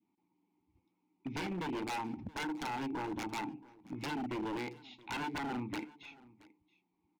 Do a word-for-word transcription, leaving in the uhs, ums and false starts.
Vent de llevant porta aigua al davant, vent de llebeig, aigua me'n veig.